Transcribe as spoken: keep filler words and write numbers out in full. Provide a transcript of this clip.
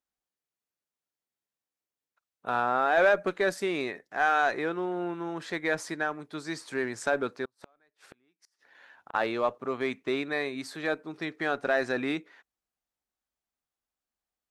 Ah, é é porque assim, ah, eu não, não cheguei a assinar muitos streamings, sabe? Eu tenho só Netflix. Aí eu aproveitei, né? Isso já um tempinho atrás ali.